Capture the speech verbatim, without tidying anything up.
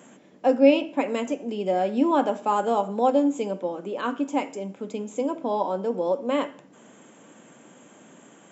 A great pragmatic leader, you are the father of modern Singapore, the architect in putting Singapore on the world map.